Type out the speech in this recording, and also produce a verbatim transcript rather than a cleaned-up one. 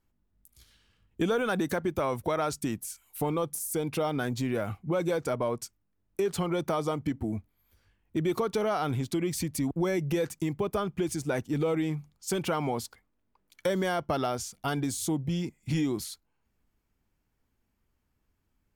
Ilorin na the capital of Kwara State for north-central Nigeria, wey get about eight hundred thousand people. E be cultural and historic city wey get important places like Ilorin, Central Mosque, Emir Palace and the Sobi Hills.